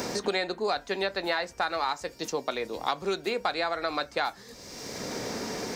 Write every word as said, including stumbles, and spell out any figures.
తీసుకునేందుకు అత్యున్నత న్యాయస్థానం ఆసక్తి చూపలేదు. అభివృద్ధి, పర్యావరణం మధ్య